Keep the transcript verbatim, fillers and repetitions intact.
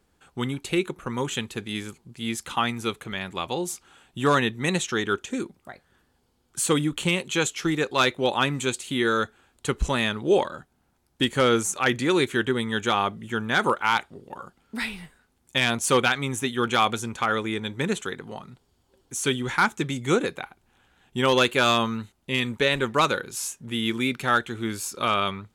When you take a promotion to these these kinds of command levels, you're an administrator too. Right. So you can't just treat it like, well, I'm just here to plan war. Because ideally, if you're doing your job, you're never at war. Right. And so that means that your job is entirely an administrative one. So you have to be good at that. You know, like um, in Band of Brothers, the lead character who's um,